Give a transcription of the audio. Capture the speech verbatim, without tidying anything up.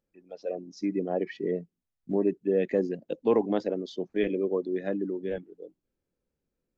مثلا سيدي ما اعرفش ايه، مولد كذا، الطرق مثلا الصوفيه اللي بيقعدوا يهللوا وبيعملوا دول.